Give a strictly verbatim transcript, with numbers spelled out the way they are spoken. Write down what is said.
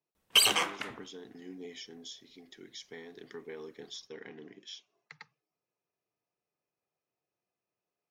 These represent new nations seeking to expand and prevail against their enemies.